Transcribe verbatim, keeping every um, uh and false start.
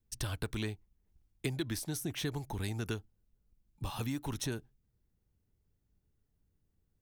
സ്റ്റാർട്ടപ്പിലെ എന്റെ ബിസിനസ്സ് നിക്ഷേപം കുറയുന്നത് ഭാവിയെക്കുറിച്ച്